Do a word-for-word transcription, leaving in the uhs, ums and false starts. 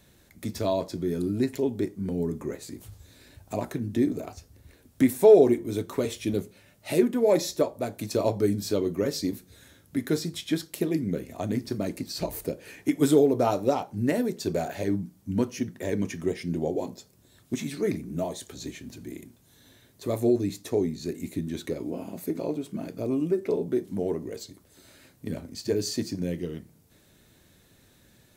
guitar to be a little bit more aggressive. And I can do that. Before, it was a question of, how do I stop that guitar being so aggressive? Because it's just killing me. I need to make it softer. It was all about that. Now it's about how much, how much aggression do I want, which is really nice position to be in. To have all these toys that you can just go, well, I think I'll just make that a little bit more aggressive. You know, instead of sitting there going,